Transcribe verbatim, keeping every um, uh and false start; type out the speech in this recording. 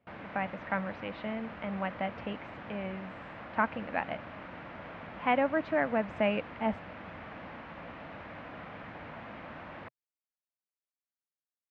by this conversation, and what that takes is talking about it. Head over to our website, S